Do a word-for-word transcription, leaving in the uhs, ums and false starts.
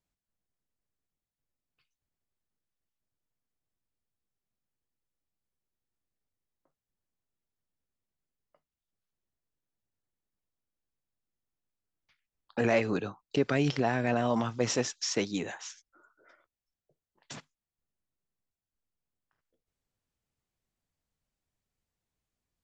La Euro. ¿Qué país la ha ganado más veces seguidas?